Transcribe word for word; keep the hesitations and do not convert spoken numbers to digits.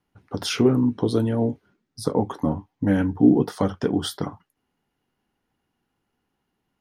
"Patrzyłem poza nią za okno, miałem półotwarte usta."